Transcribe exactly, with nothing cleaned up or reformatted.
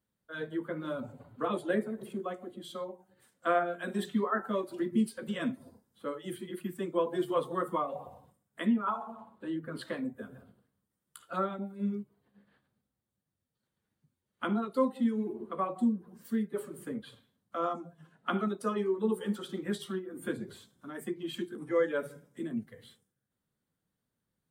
Uh, you can uh, browse later if you like what you saw. Uh, and this Q R code repeats at the end. So if, if you think, well, this was worthwhile anyhow, then you can scan it then. Um, I'm going to talk to you about two, three different things. Um, I'm going to tell you a lot of interesting history and physics, and I think you should enjoy that in any case.